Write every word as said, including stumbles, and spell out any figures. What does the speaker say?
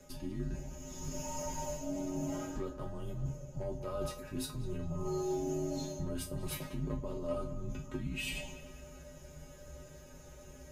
Filha, pela tamanha maldade que fez com minha irmã, nós estamos tudo abalado, muito triste.